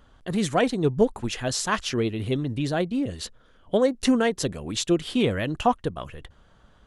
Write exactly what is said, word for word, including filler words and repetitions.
And he's writing a book which has saturated him in these ideas. Only two nights ago we stood here and talked about it.